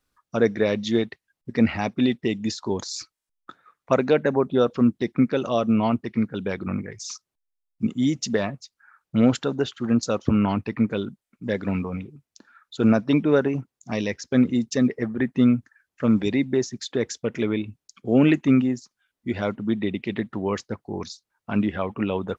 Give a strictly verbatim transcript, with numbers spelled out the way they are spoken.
or a graduate, you can happily take this course. Forget about you are from technical or non-technical background, guys. In each batch, most of the students are from non-technical background only. So nothing to worry. I'll explain each and everything from very basics to expert level. Only thing is you have to be dedicated towards the course and you have to love the